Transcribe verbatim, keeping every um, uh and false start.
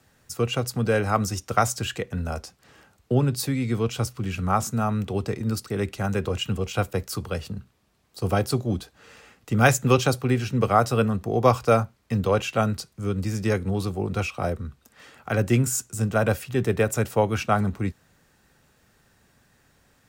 Das Wirtschaftsmodell haben sich drastisch geändert. Ohne zügige wirtschaftspolitische Maßnahmen droht der industrielle Kern der deutschen Wirtschaft wegzubrechen. Soweit, so gut. Die meisten wirtschaftspolitischen Beraterinnen und Beobachter in Deutschland würden diese Diagnose wohl unterschreiben. Allerdings sind leider viele der derzeit vorgeschlagenen Politik